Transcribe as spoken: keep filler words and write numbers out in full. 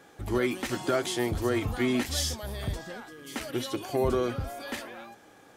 Great production, great beats. Mister Porter.